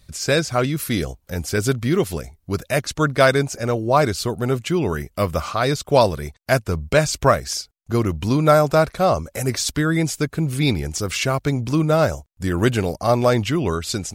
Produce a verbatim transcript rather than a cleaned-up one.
It says how you feel and says it beautifully with expert guidance and a wide assortment of jewelry of the highest quality at the best price. Go to Blue Nile dot com and experience the convenience of shopping Blue Nile, the original online jeweler since